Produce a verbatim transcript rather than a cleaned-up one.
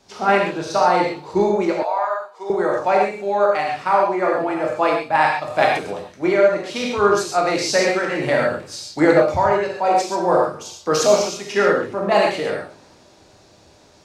trying to decide who we are, who we are fighting for, and how we are going to fight back effectively. We are the keepers of a sacred inheritance. We are the party that fights for workers, for Social Security, for Medicare,